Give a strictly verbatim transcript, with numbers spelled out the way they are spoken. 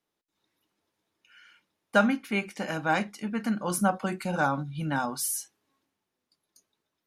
Damit wirkte er weit über den Osnabrücker Raum hinaus.